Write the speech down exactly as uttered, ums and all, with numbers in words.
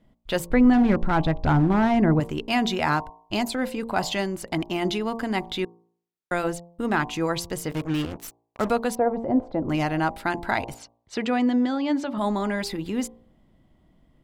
Just bring them your project online or with the Angie app, answer a few questions, and Angie will connect you with pros who match your specific needs, or book a service instantly at an upfront price. So join the millions of homeowners who use